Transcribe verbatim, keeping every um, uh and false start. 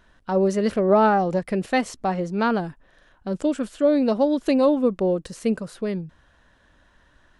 I was a little riled, I confess, by his manner, and thought of throwing the whole thing overboard to sink or swim.